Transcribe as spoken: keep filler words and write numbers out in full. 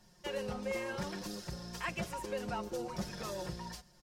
In the mail. I guess it's been about four weeks ago.